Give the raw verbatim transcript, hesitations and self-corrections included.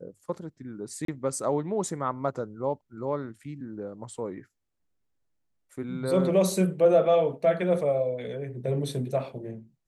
فترة الصيف بس او الموسم عامة اللي هو اللي هو فيه المصايف في ال... بالظبط، اللي هو الصيف بدأ بقى وبتاع كده، ف إيه، ده الموسم بتاعهم يعني.